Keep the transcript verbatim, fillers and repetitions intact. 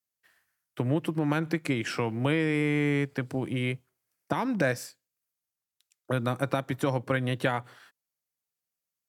Тому тут момент такий, що ми, типу, і там десь на етапі цього прийняття